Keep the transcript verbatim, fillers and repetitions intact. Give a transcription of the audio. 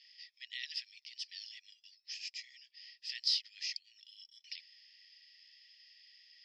men alle familiens medlemmer og husets tyne fandt situationen overordentlig.